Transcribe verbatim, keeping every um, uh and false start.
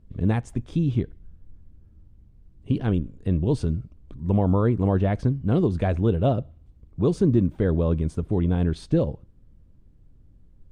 And that's the key here. He, I mean, and Wilson, Lamar Murray, Lamar Jackson, none of those guys lit it up. Wilson didn't fare well against the 49ers still.